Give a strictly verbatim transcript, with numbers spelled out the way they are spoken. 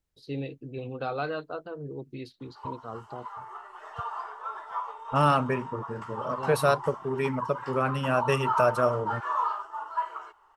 उसी में गेहूं डाला जाता था, फिर वो पीस पीस के निकालता था। हाँ बिल्कुल बिल्कुल, मजा आपके आता साथ तो पूरी मतलब पुरानी यादें ही ताजा हो गई।